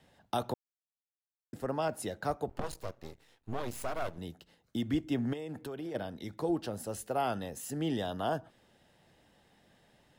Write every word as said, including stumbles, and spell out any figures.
Ako informacija kako postati moj saradnik i biti mentoriran i koučan sa strane Smiljana,